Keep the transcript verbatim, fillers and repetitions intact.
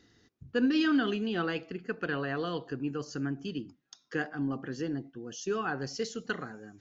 També hi ha una línia elèctrica paral·lela al camí del cementiri, que amb la present actuació ha de ser soterrada.